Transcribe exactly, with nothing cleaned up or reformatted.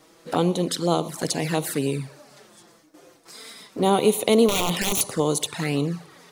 abundant love that I have for you. Now, if anyone has caused pain